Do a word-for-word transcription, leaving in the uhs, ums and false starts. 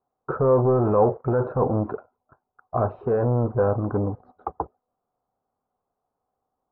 Körbe, Laubblätter und Achänen werden genutzt.